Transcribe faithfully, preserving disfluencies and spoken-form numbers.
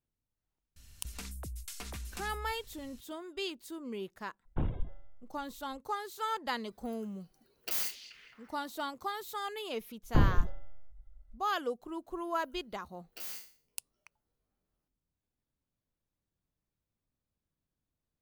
Kraman tuntum bi tu mmirika. Nkɔnsɔnkɔnsɔn da ne kɔn mu. Nkɔnsɔnkɔnsɔn no yɛ fitaa. Bɔɔlo kurukuruwa bi da hɔ.